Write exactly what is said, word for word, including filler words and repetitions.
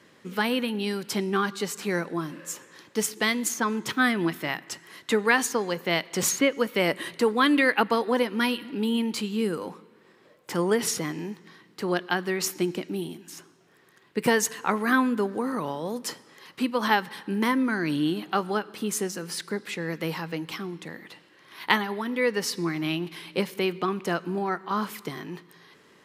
inviting you to not just hear it once, to spend some time with it, to wrestle with it, to sit with it, to wonder about what it might mean to you, to listen to what others think it means. Because around the world, people have memory of what pieces of Scripture they have encountered. And I wonder this morning if they've bumped up more often